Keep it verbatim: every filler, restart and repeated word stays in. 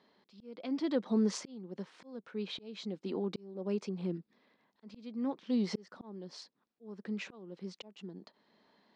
He had entered upon the scene with a full appreciation of the ordeal awaiting him, and he did not lose his calmness or the control of his judgment.